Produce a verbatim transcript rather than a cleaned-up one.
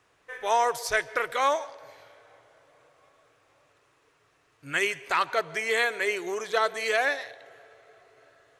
Port sector को नई ताकत दी है, नई ऊर्जा दी है।